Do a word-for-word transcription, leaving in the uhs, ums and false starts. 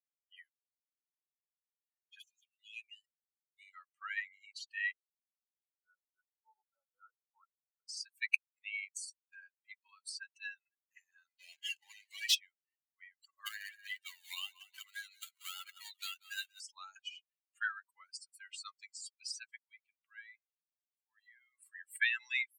you. Just as a reminder, we are praying each day that the global pandemic for specific needs that people have sent in, and I want to invite you. We've already received a lot coming in, but radical dot net slash prayer request. If there's something specific we can pray for you, for your family,